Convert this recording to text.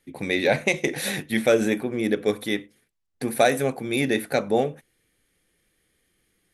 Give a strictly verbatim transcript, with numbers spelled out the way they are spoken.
de comer já, de fazer comida, porque tu faz uma comida e fica bom.